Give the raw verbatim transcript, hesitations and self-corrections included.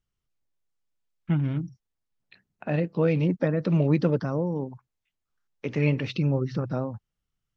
हम्म। अरे कोई नहीं, पहले तो मूवी तो बताओ। इतनी इंटरेस्टिंग मूवीज तो बताओ।